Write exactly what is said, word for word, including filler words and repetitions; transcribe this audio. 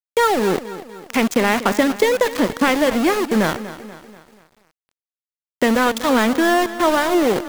跳舞，看起来好像真的很快乐的样子呢。等到唱完歌、跳完舞，